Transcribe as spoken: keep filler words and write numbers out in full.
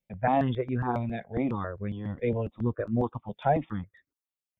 advantage that you have in that radar when you're able to look at multiple time frames.